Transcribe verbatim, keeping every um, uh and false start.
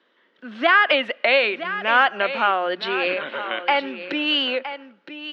That is A, that not is an apology. A, not an apology. And B, and B.